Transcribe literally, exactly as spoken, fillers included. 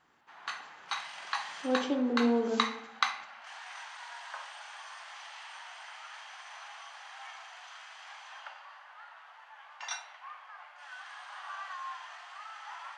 Очень много.